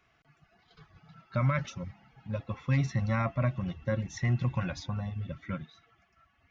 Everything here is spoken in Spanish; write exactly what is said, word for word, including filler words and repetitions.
Camacho, la que fue diseñada para conectar el centro con la zona de Miraflores.